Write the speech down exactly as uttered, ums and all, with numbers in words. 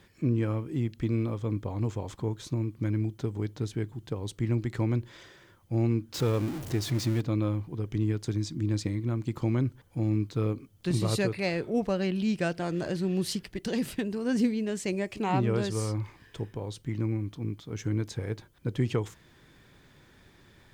Ja, ich bin auf einem Bauernhof aufgewachsen und meine Mutter wollte, dass wir eine gute Ausbildung bekommen. Und ähm, deswegen sind wir dann, uh, oder bin ich ja zu den Wiener Sängerknaben gekommen. Und, uh, das ist ja gleich obere Liga dann, also Musik betreffend, oder? Die Wiener Sängerknaben. Ja, es war eine Top-Ausbildung und, und eine schöne Zeit. Natürlich auch